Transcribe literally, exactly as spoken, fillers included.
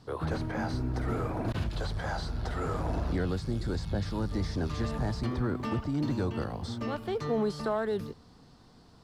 Just passing through. Just passing through. You're listening to a special edition of Just Passing Through with the Indigo Girls. Well, I think when we started